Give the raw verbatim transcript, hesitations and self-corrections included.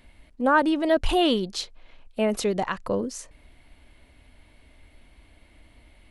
"Not even a page," answered the echoes.